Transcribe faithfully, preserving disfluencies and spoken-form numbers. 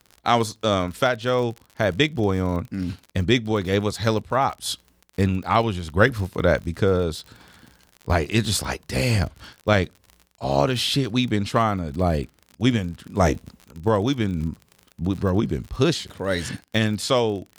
I was um, Fat Joe had Big Boy on, mm. and Big Boy gave us hella props, and I was just grateful for that because, like, it's just like, damn, like all the shit we've been trying to like, we've been like, bro, we've been, we, bro, we've been pushing crazy, and so